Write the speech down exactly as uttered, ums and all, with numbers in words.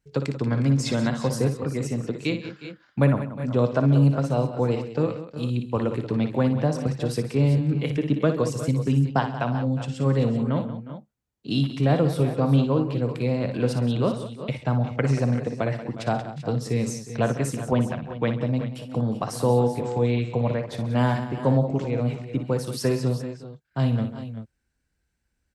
Esto que tú me mencionas, José, porque siento que, bueno, yo también he pasado por esto y por lo que tú me cuentas, pues yo sé que este tipo de cosas siempre impactan mucho sobre uno. Y claro, soy tu amigo y creo que los amigos estamos precisamente para escuchar. Entonces, claro que sí, cuéntame, cuéntame qué- cómo pasó, qué fue, cómo reaccionaste, cómo ocurrieron este tipo de sucesos. Ay, no.